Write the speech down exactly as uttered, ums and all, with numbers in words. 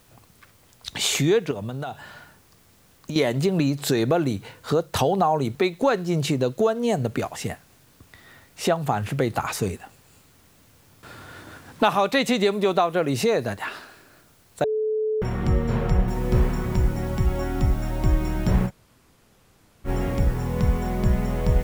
学者们的眼睛里、嘴巴里和头脑里被灌进去的观念的表现，相反是被打碎的。那好，这期节目就到这里，谢谢大家。